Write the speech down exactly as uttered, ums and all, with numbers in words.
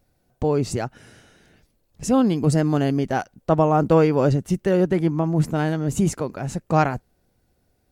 pois ja se on niinku semmoinen, mitä tavallaan toivoisi. Et sitten jotenkin mä muistan aina, me siskon kanssa karat,